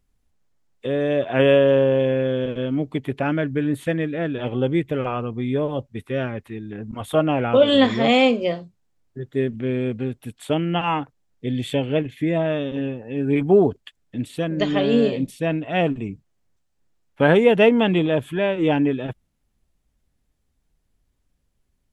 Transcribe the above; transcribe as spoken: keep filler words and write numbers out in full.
آه، آه، ممكن تتعمل بالإنسان الآلي. أغلبية العربيات بتاعة المصانع كل العربيات حاجة. بت- ب- بتتصنع، اللي شغال فيها آه، ريبوت، ده إنسان آه، حقيقي. إنسان آلي. فهي دايما الأفلام، يعني